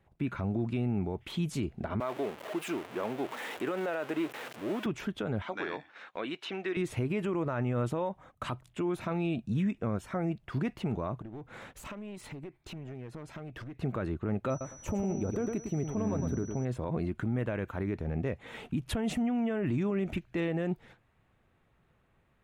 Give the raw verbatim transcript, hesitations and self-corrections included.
북미 강국인 뭐 피지, 남아공, 호주, 영국 이런 나라들이 모두 출전을 하고요. 네. 어, 이 팀들이 세 개조로 나뉘어서 각조 상위 이 위, 어, 상위 두 개 팀과 그리고 삼 위 세 개 팀 중에서 상위 두 개 팀까지 그러니까 총 여덟 개 팀이 토너먼트를 통해서 이제 금메달을 가리게 되는데 이천십육 년 리우 올림픽 때는